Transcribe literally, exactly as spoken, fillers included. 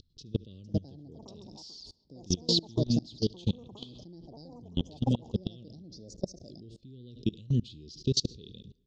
to the bottom of the vortex, the experience will change. When you come out the bottom, it will feel like the energy is dissipating.